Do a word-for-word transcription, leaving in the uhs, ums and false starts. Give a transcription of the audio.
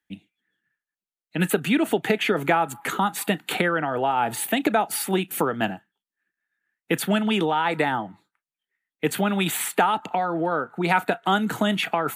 And it's a beautiful picture of God's constant care in our lives. Think about sleep for a minute. It's when we lie down. It's when we stop our work. We have to unclench our